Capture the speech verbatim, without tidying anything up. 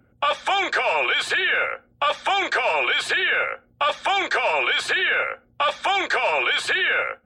A phone call is here! A phone call is here! A phone call is here! A phone call is here!